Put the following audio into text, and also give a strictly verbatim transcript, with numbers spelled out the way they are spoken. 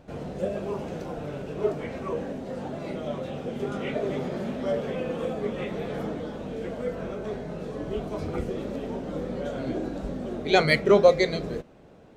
ಇಲ್ಲ ಮೆಟ್ರೋ ಬಗ್ಗೆ